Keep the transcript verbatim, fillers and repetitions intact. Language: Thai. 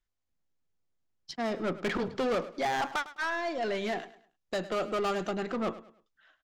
ใช่แบบไปทุบตู้แบบอย่าไปอะไรเงี้ยแต่ตัวตัวเราในตอนนั้นก็แบบ